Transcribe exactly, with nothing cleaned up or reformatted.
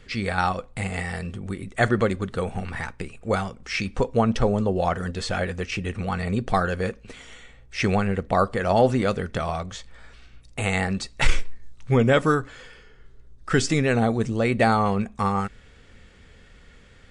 out, and we everybody would go home happy. Well, she put one toe in the water and decided that she didn't want any part of it. She wanted to bark at all the other dogs. And whenever Christina and I would lay down on